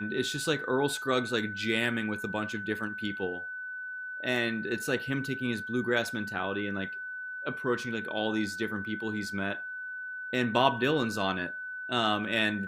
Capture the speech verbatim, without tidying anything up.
And it's just like Earl Scruggs like jamming with a bunch of different people. And it's like him taking his bluegrass mentality and like approaching like all these different people he's met. And Bob Dylan's on it. Um, and